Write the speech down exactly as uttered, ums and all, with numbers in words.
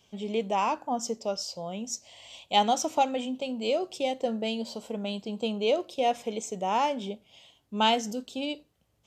de lidar com as situações, é a nossa forma de entender o que é também o sofrimento, entender o que é a felicidade, mais do que